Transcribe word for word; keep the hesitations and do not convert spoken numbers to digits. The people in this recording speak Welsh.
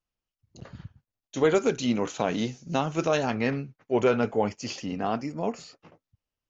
Dywedodd y dyn wrtha i na fyddai angen bod yn y gwaith dydd Llun a dydd Mawrth.